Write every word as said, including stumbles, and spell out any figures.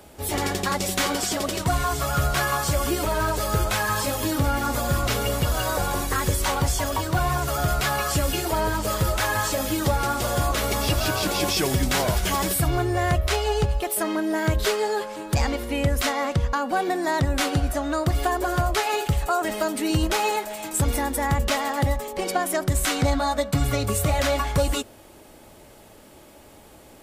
I just wanna show you off, show you off, show you off. I just wanna show you off, show you off, show you off. Show you off. How did someone like me get someone like you? Damn, it feels like I won the lottery. Don't know if I'm awake or if I'm dreaming. Sometimes I gotta pinch myself to see them other dudes they be staring. They be